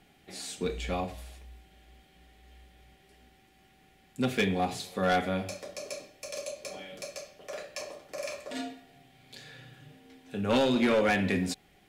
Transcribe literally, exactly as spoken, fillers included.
Switch off. Nothing lasts forever. And all your endings